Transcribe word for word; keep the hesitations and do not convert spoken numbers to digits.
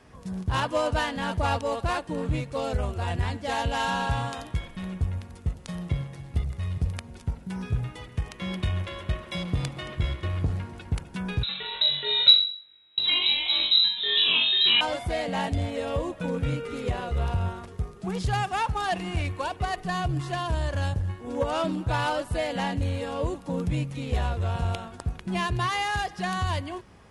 abo bana kwabo kakubikoronga na njala. Auselaniyo ukubikiaga, mwisho wa mwari kwa pata mshahara, uo mkauselaniyo ukubikiaga, nyama yocha nyumba